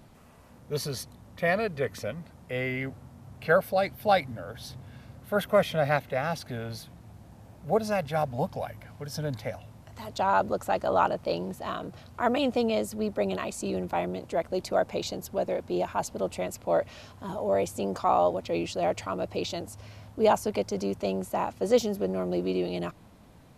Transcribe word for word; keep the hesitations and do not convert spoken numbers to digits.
This is Tana Dixon, a CareFlight flight nurse. First question I have to ask is, what does that job look like? What does it entail? That job looks like a lot of things. Um, our main thing is we bring an I C U environment directly to our patients, whether it be a hospital transport uh, or a scene call, which are usually our trauma patients. We also get to do things that physicians would normally be doing in a